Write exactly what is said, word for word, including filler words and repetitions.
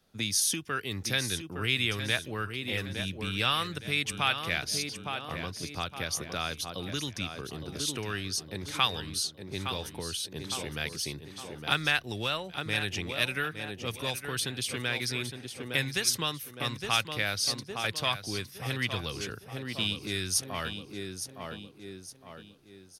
the Superintendent, the Superintendent Radio Network, Radio and Network, the Beyond the Page podcast, the Page podcast, our monthly podcast that dives a little deeper into the stories and columns in Golf Course Industry Magazine. I'm Matt Lowell, managing editor of Golf Course Industry Magazine, and this month on the podcast, I talk with Henry Delosier. He is our